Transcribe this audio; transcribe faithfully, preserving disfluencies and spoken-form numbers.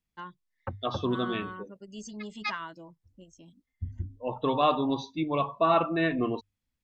ma assolutamente. proprio di significato. Sì, sì. Ho trovato uno stimolo a farne, nonostante